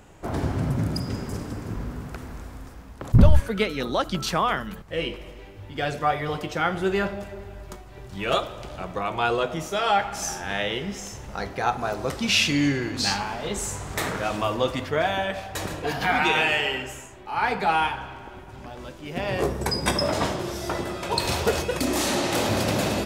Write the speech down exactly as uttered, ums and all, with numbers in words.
Don't forget your Lucky Charm. Hey, you guys brought your Lucky Charms with you? Yup, I brought my lucky socks. Nice. I got my lucky shoes. Nice. I got my lucky trash. What'd you get? Nice. I got my lucky head.